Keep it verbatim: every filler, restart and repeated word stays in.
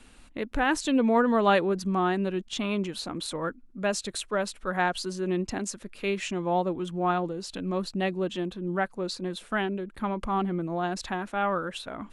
It passed into Mortimer Lightwood's mind that a change of some sort, best expressed perhaps as an intensification of all that was wildest and most negligent and reckless in his friend, had come upon him in the last half hour or so.